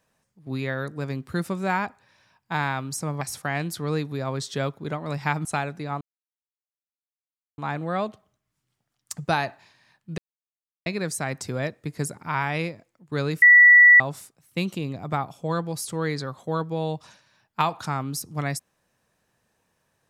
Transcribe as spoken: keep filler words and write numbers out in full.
We are living proof of that. Um, some of us friends, really, we always joke, we don't really have inside of the online world, but the negative side to it, because I really f- myself thinking about horrible stories or horrible outcomes when I